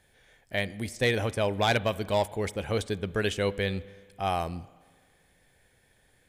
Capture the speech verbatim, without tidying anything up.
And we stayed at the hotel right above the golf course that hosted the British Open. Um,